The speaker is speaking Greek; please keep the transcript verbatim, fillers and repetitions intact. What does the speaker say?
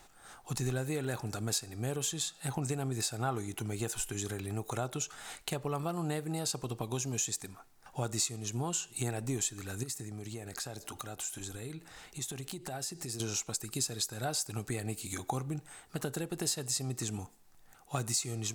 Ότι δηλαδή ελέγχουν τα μέσα ενημέρωσης, έχουν δύναμη δυσανάλογη του μεγέθους του Ισραηλινού κράτους και απολαμβάνουν εύνοιας από το παγκόσμιο σύστημα. Ο αντισιωνισμός, η εναντίωση δηλαδή στη δημιουργία ανεξάρτητου κράτους του Ισραήλ, η ιστορική τάση της ριζοσπαστικής αριστεράς, στην οποία ανήκει και ο Κόρμπιν, μετατρέπεται σε αντισημιτισμό. Ο αντισιωνισμός